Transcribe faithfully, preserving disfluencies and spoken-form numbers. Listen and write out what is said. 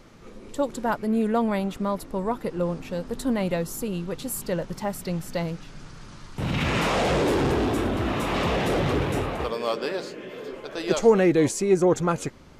Talked about the new long-range multiple rocket launcher, the Tornado C, which is still at the testing stage. The Tornado C is automatic